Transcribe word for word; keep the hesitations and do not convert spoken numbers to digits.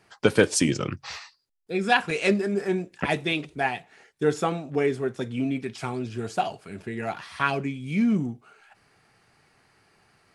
the fifth season. Exactly. And, and and I think that there's some ways where it's like you need to challenge yourself and figure out how do you